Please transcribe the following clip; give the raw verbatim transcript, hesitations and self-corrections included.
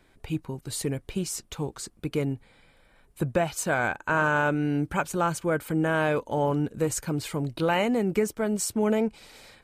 people, the sooner peace talks begin, the better. Um, perhaps the last word for now on this comes from Glenn in Gisborne this morning.